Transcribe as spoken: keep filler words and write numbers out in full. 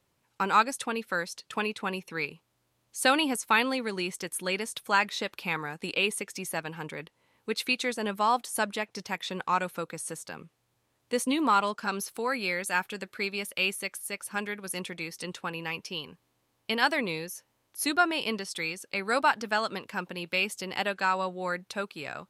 On August twenty-first, twenty twenty-three, Sony has finally released its latest flagship camera, the A sixty-seven hundred, which features an evolved subject detection autofocus system. This new model comes four years after the previous A sixty-six hundred was introduced in twenty nineteen. In other news, Tsubame Industries, a robot development company based in Edogawa Ward, Tokyo,